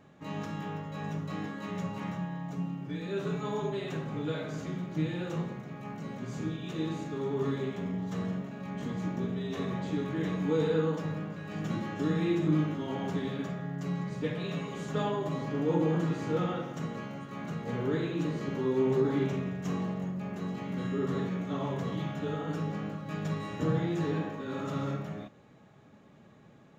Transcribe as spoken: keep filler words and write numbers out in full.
There's an old man who likes to tell the sweetest stories, treats the women and children well, brave good morning, stacking stones towards the sun, and raise the glory, remembering all you've done, praise it.